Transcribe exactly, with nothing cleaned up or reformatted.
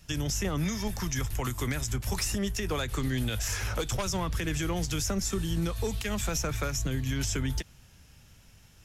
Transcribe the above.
dénoncer un nouveau coup dur pour le commerce de proximité dans la commune. Trois ans après les violences de Sainte-Soline, aucun face-à-face n'a eu lieu ce week-end.